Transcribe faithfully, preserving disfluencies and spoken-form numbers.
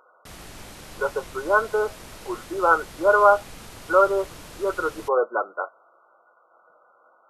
Los estudiantes cultivan hierbas, flores y otro tipo de plantas.